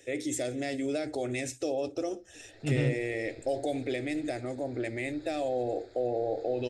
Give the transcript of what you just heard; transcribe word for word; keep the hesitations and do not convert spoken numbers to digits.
Eh, quizás me ayuda con esto otro que uh-huh. o complementa, ¿no? Complementa o, o, o